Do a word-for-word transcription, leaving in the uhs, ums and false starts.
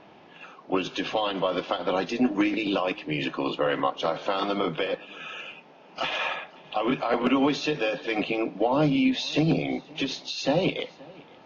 was defined by the fact that I didn't really like musicals very much. I found them a bit... I would, I would always sit there thinking, why are you singing? Just say it.